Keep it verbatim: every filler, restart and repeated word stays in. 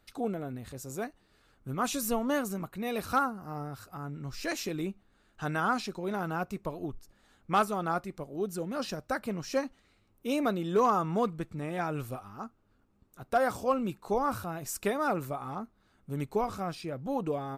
תיקון על הנכס הזה, ומה שזה אומר, זה מקנה לך, הנושה שלי, הנאה שקוראים לה הנאת היפרעות. מה זו הנאת היפרעות? זה אומר שאתה כנושה, אם אני לא אעמוד בתנאי ההלוואה, אתה יכול מכוח ההסכם ההלוואה, ומכוח השיעבוד או